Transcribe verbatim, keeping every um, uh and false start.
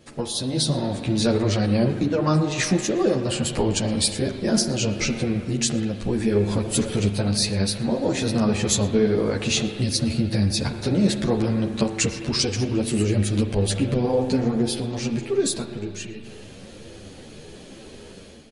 w Polsce nie są jakimś zagrożeniem i normalnie dziś funkcjonują w naszym społeczeństwie. Jasne, że przy tym licznym napływie uchodźców, który teraz jest, mogą się znaleźć osoby o jakichś niecnych intencjach. To nie jest problem to, czy wpuszczać w ogóle cudzoziemców do Polski, bo terrorystą może być turysta, który przyjedzie.